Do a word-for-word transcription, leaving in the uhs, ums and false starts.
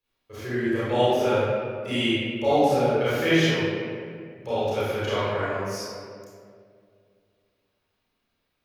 through the Malta the Balta official Balta photographer House.